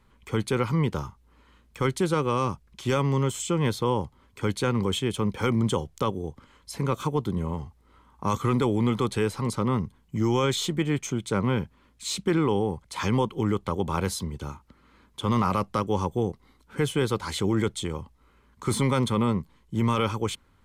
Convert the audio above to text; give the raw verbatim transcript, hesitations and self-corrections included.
결제를 합니다. 결제자가 기한문을 수정해서 결제하는 것이 전 별 문제 없다고 생각하거든요. 아, 그런데 오늘도 제 상사는 유월 십일일 출장을 십일로 잘못 올렸다고 말했습니다. 저는 알았다고 하고 회수해서 다시 올렸지요. 그 순간 저는 이 말을 하고 싶...